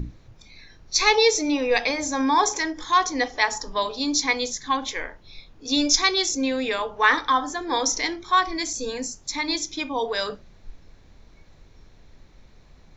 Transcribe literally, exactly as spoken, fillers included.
Chinese New Year is the most important festival in Chinese culture. In Chinese New Year, one of the most important things Chinese people will